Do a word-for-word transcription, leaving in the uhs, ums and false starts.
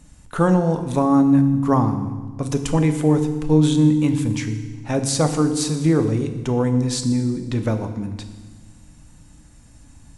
Colonel von Gramm of the twenty-fourth Posen Infantry had suffered severely during this new development.